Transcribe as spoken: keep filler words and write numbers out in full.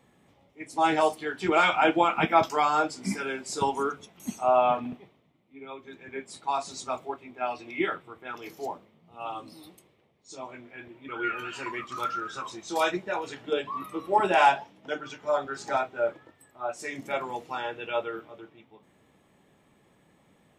it's my healthcare too. And I, I want I got bronze instead of silver. Um, you know, and it's cost us about fourteen thousand a year for a family of four. Um, so and, and you know we instead of made too much of a subsidy. So I think that was a good. Before that, members of Congress got the uh, same federal plan that other other people.